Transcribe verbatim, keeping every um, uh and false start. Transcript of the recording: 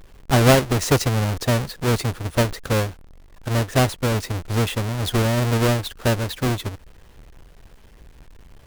I like this sitting in our tent, waiting for the fog to clear, an exasperating position as we are in the worst, cleverest region.